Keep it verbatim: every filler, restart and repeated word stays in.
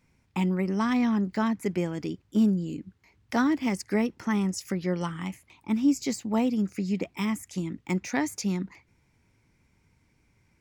and rely on God's ability in you. God has great plans for your life, and He's just waiting for you to ask Him and trust Him